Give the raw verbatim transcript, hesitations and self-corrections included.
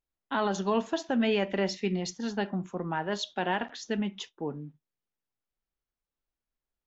A les golfes també hi ha tres finestres de conformades per arcs de mig punt.